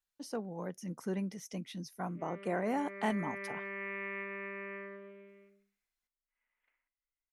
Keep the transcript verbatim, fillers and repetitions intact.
Awards including distinctions from Bulgaria and Malta.